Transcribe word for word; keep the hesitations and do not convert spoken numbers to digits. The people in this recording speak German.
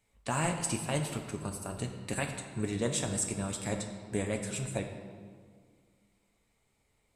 Daher ist die Feinstrukturkonstante direkt über die Lentzscher Messgenauigkeit bei elektrischen Feldern.